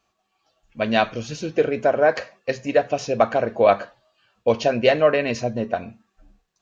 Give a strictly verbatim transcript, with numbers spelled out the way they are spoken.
Baina prozesu tirritarrak ez dira fase bakarrekoak, Otxandianoren esanetan.